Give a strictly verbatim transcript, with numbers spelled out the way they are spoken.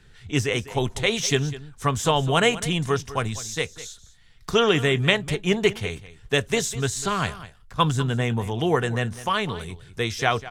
is a quotation from Psalm one eighteen, verse twenty-six. Clearly, they meant to indicate that this Messiah comes in the name of the Lord, and then finally they shout,